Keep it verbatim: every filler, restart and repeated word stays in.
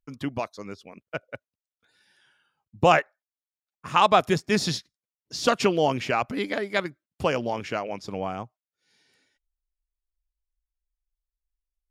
two bucks on this one. But how about this? This is such a long shot, but you got you got to play a long shot once in a while.